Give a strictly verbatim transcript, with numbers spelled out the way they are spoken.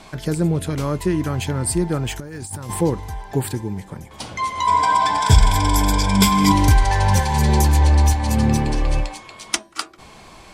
مرکز مطالعات ایرانشناسی دانشگاه استنفورد گفتگو می‌کنیم.